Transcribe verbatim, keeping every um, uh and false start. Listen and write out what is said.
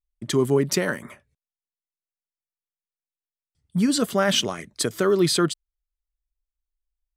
to avoid tearing. Use a flashlight to thoroughly search